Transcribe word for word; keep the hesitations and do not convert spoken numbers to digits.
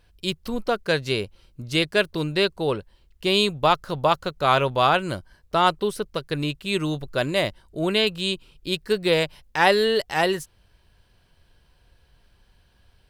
इत्थूं तक्कर जे जेकर तुं'दे कोल केईं बक्ख-बक्ख कारोबार न, तां तुस तकनीकी रूप कन्नै उ'नें गी इक गै एल एल